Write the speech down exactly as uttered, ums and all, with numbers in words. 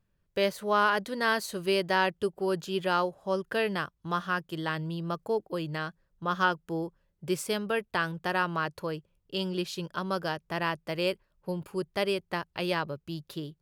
ꯄꯦꯁꯋꯥ ꯑꯗꯨꯅ ꯁꯨꯚꯦꯗꯥꯔ ꯇꯨꯀꯣꯖꯤ ꯔꯥꯎ ꯍꯣꯜꯀꯔꯅ ꯃꯍꯥꯛꯀꯤ ꯂꯥꯟꯃꯤ ꯃꯀꯣꯛ ꯑꯣꯏꯅ ꯃꯍꯥꯛꯄꯨ ꯗꯤꯁꯦꯝꯕꯔ ꯇꯥꯡ ꯇꯔꯥꯃꯥꯊꯣꯢ, ꯢꯪ ꯂꯤꯁꯤꯡ ꯑꯃꯒ ꯇꯔꯥꯇꯔꯦꯠ ꯍꯨꯝꯐꯨꯇꯔꯦꯠꯇ ꯑꯌꯥꯕ ꯄꯤꯈꯤ꯫